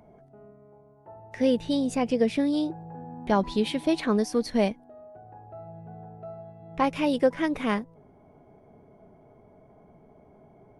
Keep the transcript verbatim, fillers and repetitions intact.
可以听一下这个声音，表皮是非常的酥脆。掰开一个看看，